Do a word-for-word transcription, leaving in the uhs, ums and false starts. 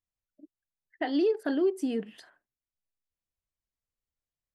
خليه خلوه يطير.